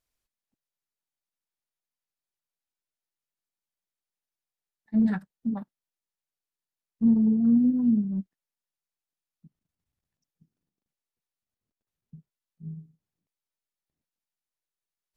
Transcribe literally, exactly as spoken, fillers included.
หนัก หนัก อืม